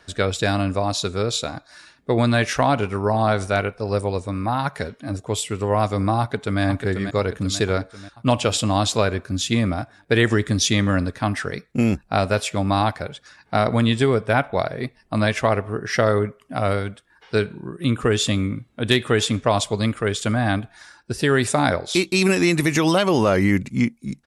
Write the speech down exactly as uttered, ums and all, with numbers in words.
goes down and vice versa. But when they try to derive that at the level of a market, and of course to derive a market demand curve, you've got to consider not just an isolated consumer, but every consumer in the country. Mm. Uh, that's your market. Uh, when you do it that way, and they try to show uh, that increasing, a decreasing price will increase demand, the theory fails. Even at the individual level, though, you you